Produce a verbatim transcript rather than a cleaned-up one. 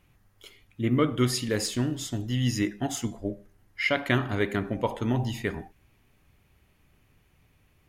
Les modes d'oscillation sont divisés en sous-groupes, chacun avec un comportement différent.